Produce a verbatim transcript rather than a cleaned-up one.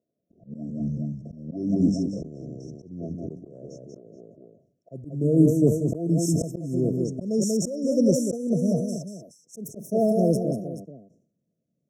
I've been married for forty-seven years, and they still live in the same house since before I was born.